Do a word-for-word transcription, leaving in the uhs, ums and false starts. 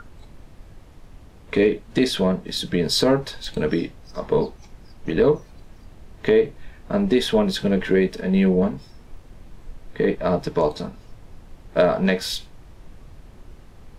Okay, this one is to be insert, it's going to be above, below. Okay, and this one is going to create a new one. Okay, at the bottom, uh, next